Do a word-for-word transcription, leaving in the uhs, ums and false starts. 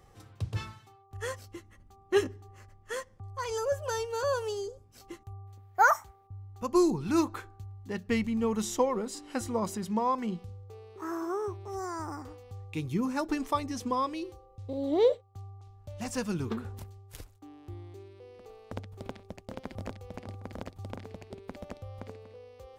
I lost my mommy. Oh! Babu, look! That baby Nodosaurus has lost his mommy. Oh. Can you help him find his mommy? Mm-hmm. Let's have a look.